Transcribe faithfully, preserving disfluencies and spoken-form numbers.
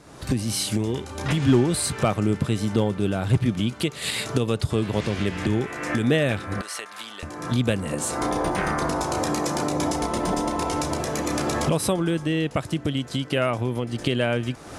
Position Biblos par le président de la République dans votre Grand Angle Hebdo, le maire de cette ville libanaise. L'ensemble des partis politiques a revendiqué la victoire.